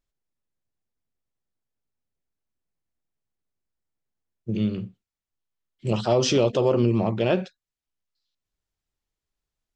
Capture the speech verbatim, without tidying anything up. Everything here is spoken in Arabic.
مم. الحواوشي يعتبر من المعجنات.